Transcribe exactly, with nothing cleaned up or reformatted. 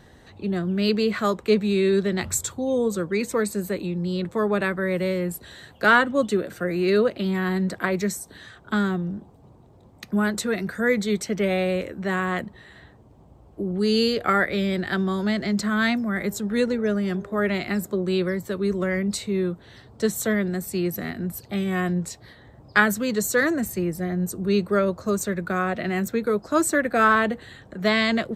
you know, maybe help give you the next tools or resources that you need for whatever it is. God will do it for you. And I just um, want to encourage you today that we are in a moment in time where it's really, really important as believers that we learn to discern the seasons. And as we discern the seasons, we grow closer to God. And as we grow closer to God, then